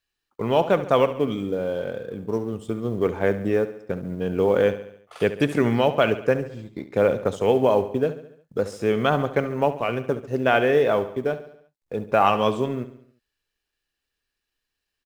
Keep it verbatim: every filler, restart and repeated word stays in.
والمواقع بتاع برضه البروبلم سولفنج والحاجات ديت كان اللي هو ايه، هي بتفرق من موقع للتاني في ك- كصعوبة او كده. بس مهما كان الموقع اللي انت بتحل عليه او كده، انت على ما اظن.